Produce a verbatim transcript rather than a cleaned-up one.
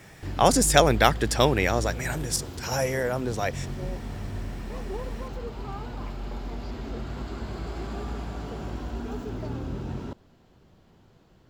I was just telling Doctor Tony, I was like, man, I'm just so tired. I'm just like...